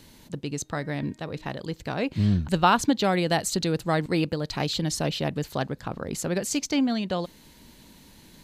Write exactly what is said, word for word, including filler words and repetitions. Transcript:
the biggest program that we've had at Lithgow. Mm. The vast majority of that's to do with road rehabilitation associated with flood recovery. So we've got sixteen million dollars